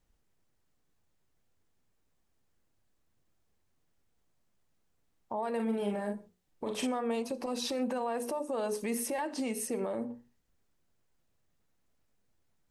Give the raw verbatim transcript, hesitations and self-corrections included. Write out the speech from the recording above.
Olha, menina, ultimamente eu tô assistindo The Last of Us, viciadíssima.